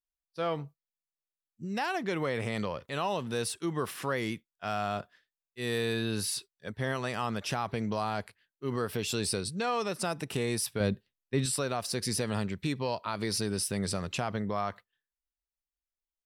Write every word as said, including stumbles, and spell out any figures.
So not a good way to handle it. In all of this, Uber Freight uh, is apparently on the chopping block. Uber officially says, no, that's not the case, but they just laid off six thousand seven hundred people. Obviously, this thing is on the chopping block.